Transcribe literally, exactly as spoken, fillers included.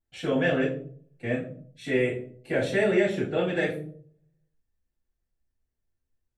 שאומרת, כן, שכאשר יש יותר מדי